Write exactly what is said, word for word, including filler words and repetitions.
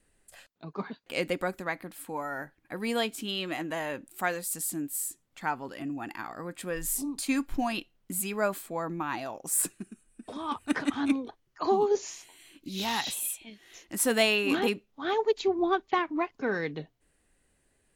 Of course. They broke the record for a relay team, and the farthest distance traveled in one hour, which was two point zero four miles. Walk on Legos? Yes. Shit. And so they, why, they... Why would you want that record?